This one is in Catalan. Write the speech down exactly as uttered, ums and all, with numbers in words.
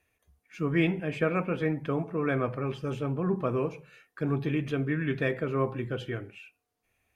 Sovint això representa un problema per als desenvolupadors que n'utilitzen biblioteques o aplicacions.